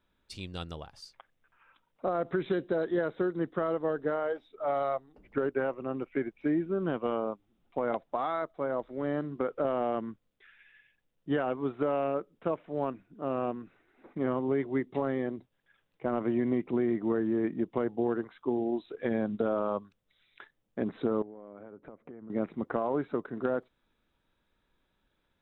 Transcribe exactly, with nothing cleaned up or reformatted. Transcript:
team nonetheless. I appreciate that. Yeah, certainly proud of our guys. Um, it's great to have an undefeated season, have a playoff bye, playoff win. But, um, yeah, it was a tough one. Um, you know, the league we play in, kind of a unique league where you, you play boarding schools. And um, and so uh, had a tough game against McCallie. So congrats.